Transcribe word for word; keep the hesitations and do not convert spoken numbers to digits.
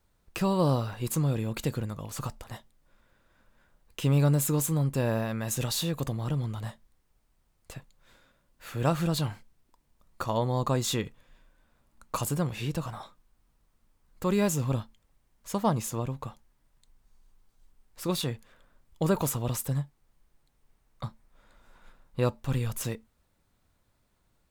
今日はいつもより起きてくるのが遅かったね。君が寝過ごすなんて珍しいこともあるもんだね。って、フラフラじゃん。顔も赤いし、風邪でもひいたかな。とりあえずほら、ソファーに座ろうか。少しおでこ触らせてね。あ、やっぱり暑い。